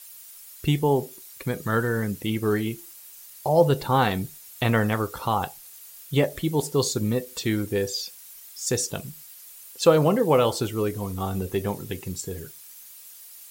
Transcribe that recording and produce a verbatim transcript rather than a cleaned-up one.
People commit murder and thievery all the time and are never caught. Yet people still submit to this system. So I wonder what else is really going on that they don't really consider.